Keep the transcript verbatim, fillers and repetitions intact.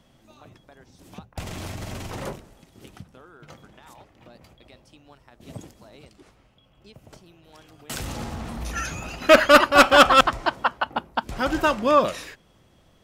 much better spot. Take third for now, but again, Team One have yet to play, and if Team One wins, how did that work?